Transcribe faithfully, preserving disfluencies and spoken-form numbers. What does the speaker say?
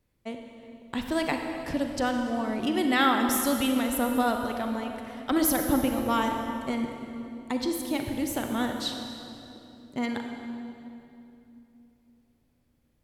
I feel like I could have done more. Even now, I'm still beating myself up. Like, I'm like, I'm gonna start pumping a lot, and I just can't produce that much. And